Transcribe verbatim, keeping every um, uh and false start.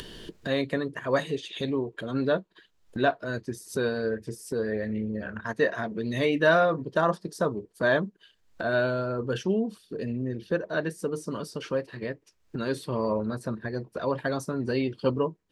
ايا كان انت وحش حلو الكلام ده، لا تس تس يعني هت... بالنهائي ده بتعرف تكسبه، فاهم؟ أه بشوف ان الفرقه لسه بس ناقصها شويه حاجات. ناقصها مثلا حاجات، اول حاجه مثلا زي الخبره.